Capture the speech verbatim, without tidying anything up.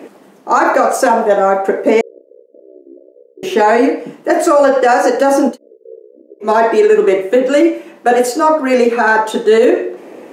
I've got some that I prepared to show you. That's all it does. It doesn't, it might be a little bit fiddly, but it's not really hard to do.